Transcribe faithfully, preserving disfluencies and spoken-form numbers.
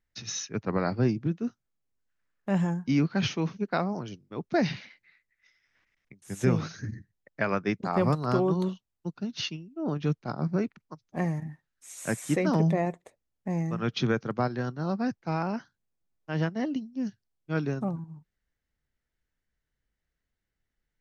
eu trabalhava híbrido Aham. e o cachorro ficava onde? No meu pé, entendeu? Sim. Ela O deitava tempo lá todo. no, no cantinho onde eu tava e pronto. É. Aqui Sempre não. perto. Quando É. eu estiver trabalhando, ela vai estar na janelinha, me olhando. Oh.